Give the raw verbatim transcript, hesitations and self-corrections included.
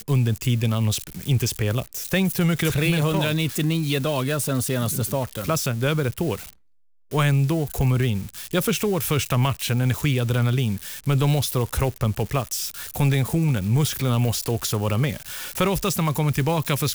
under tiden han har sp- inte spelat. Tänk hur mycket det trehundranittionio dagar sedan senaste starten. Klasse, det är över ett år. Och ändå kommer du in. Jag förstår första matchen, energi, adrenalin. Men då måste då kroppen på plats. Konditionen, musklerna måste också vara med. För oftast när man kommer tillbaka för